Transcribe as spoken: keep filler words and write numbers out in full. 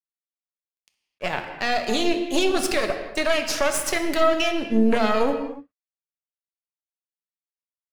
Yeah, uh, he, he was good. Did I trust him going in? No.